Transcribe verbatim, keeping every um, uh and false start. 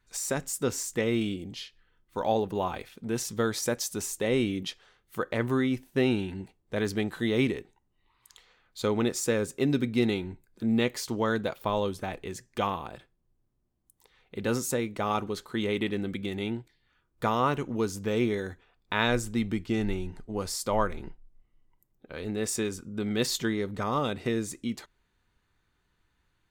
sets the stage for all of life. This verse sets the stage for everything that has been created. So when it says in the beginning, the next word that follows that is God. It doesn't say God was created in the beginning. God was there as the beginning was starting. And this is the mystery of God, his eternal.